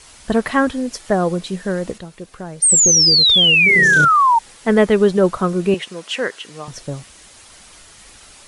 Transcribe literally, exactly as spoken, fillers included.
But her countenance fell when she heard that Doctor Price had been a Unitarian minister, and that there was no Congregational church in Rossville.